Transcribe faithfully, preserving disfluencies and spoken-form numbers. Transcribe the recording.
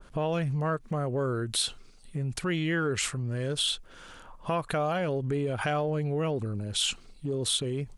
Polly, mark my words. In three years from this, Hawkeye will be a howling wilderness. You'll see.